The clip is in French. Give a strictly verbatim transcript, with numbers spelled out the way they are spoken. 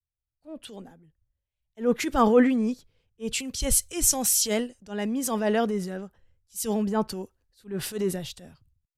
incontournable. Elle occupe un rôle unique et est une pièce essentielle dans la mise en valeur des œuvres qui seront bientôt sous le feu des acheteurs.